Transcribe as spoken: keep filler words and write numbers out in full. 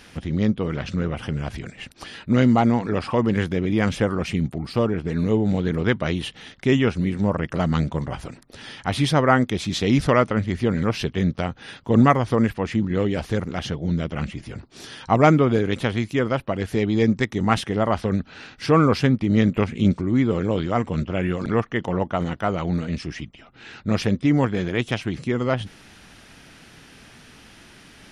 conocimiento de las nuevas generaciones. No en vano, los jóvenes deberían ser los impulsores del nuevo modelo de país que ellos mismos reclaman con razón. Así sabrán que si se hizo la transición en los setenta, con más razón es posible hoy hacer la segunda transición. Hablando de derechas e izquierdas, parece evidente que más que la razón son los sentimientos, incluido el odio al contrario, los que colocan a cada uno en su sitio. Nos sentimos de derechas o izquierdas